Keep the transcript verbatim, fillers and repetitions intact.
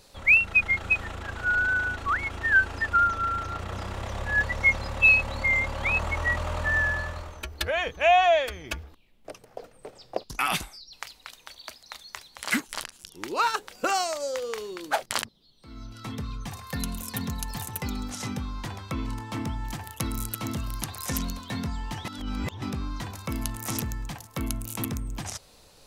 Hey, hey! Ah. Whoa!